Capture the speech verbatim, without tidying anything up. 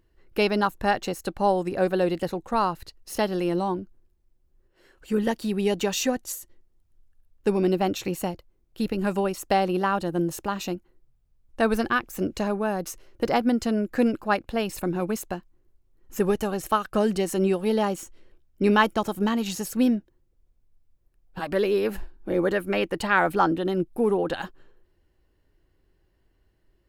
gave enough purchase to pole the overloaded little craft steadily along. "You're lucky we heard your shots," the woman eventually said, keeping her voice barely louder than the splashing. There was an accent to her words that Edmonton couldn't quite place from her whisper. "The water is far colder than you realize. You might not have managed to swim." "I believe we would have made the Tower of London in good order."